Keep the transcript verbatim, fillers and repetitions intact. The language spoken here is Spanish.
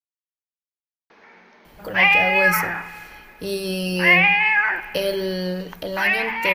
con la que hago eso. Y el, el año entero